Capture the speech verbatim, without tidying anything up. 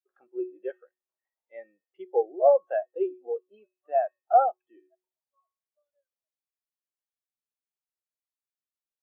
completely different. And people love that. They will eat that up, dude.